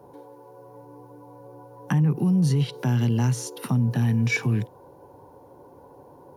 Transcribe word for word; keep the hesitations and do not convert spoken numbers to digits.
eine unsichtbare Last von deinen Schultern.